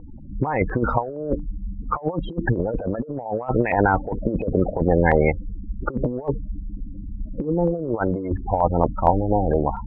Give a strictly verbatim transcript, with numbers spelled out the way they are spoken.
ไม่คือเขาเขาก็คิดถึงแล้วแต่ไม่ได้มองว่าในอนาคตกูจะเป็นคนยังไงคือกูว่ากูไม่ไม่มีวันดีพอสำหรับเขาแน่ๆเลยว่ะ